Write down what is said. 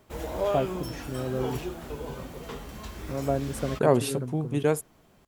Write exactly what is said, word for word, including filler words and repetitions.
farklı düşünüyor olabilir. Ama ben de sana Ya katılıyorum işte bu bu konuda. biraz